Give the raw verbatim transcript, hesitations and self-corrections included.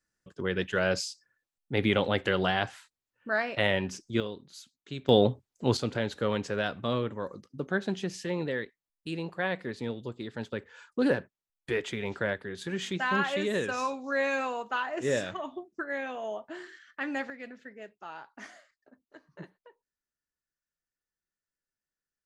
the way they dress. Maybe you don't like their laugh. Right. And you'll people will sometimes go into that mode where the person's just sitting there eating crackers, and you'll look at your friends like, look at that bitch eating crackers. Who does she that think she is? That is so real. That is yeah. so real. I'm never gonna forget that.